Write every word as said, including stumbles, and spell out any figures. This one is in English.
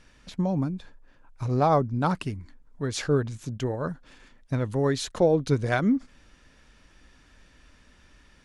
At this moment a loud knocking was heard at the door, and a voice called to them,